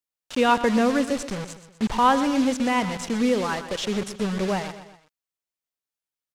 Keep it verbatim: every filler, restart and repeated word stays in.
She offered no resistance, and pausing in his madness he realized that she had swooned away.